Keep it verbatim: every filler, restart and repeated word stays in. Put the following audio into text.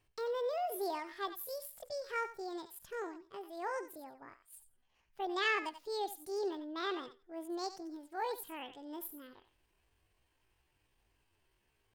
And the new zeal had ceased to be healthy in its tone as the old zeal was. For now the fierce demon Mammon was making his voice heard in this matter.